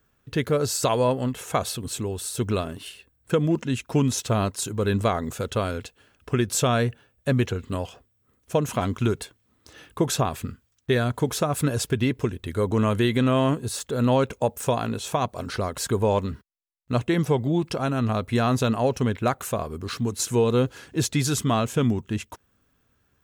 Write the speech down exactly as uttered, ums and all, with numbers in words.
Ticker ist sauer und fassungslos zugleich. Vermutlich Kunstharz über den Wagen verteilt. Polizei ermittelt noch. Von Frank Lütt. Cuxhaven. Der Cuxhaven-S P D-Politiker Gunnar Wegener ist erneut Opfer eines Farbanschlags geworden. Nachdem vor gut eineinhalb Jahren sein Auto mit Lackfarbe beschmutzt wurde, ist dieses Mal vermutlich